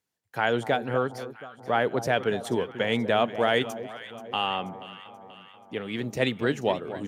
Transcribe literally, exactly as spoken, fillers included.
Kyler's gotten hurt, right? What's happening to it? Banged up, right? Um, you know, even Teddy Bridgewater, who